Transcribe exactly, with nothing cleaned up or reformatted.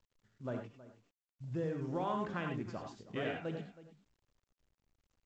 like the wrong kind of exhausted, right? Yeah. Like